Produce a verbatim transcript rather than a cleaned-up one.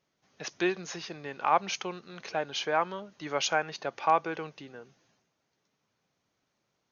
Es bilden sich in den Abendstunden kleine Schwärme, die wahrscheinlich der Paarbildung dienen.